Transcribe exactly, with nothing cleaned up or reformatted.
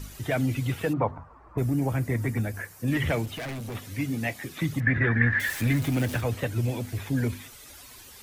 di ci am ñu ci gis seen bopp te bu ñu waxantee dëgg nag li xew ci ay bés bii ñu nekk fii ci biir réew mi liñ ci mën a taxaw seetlu moo ëpp fulla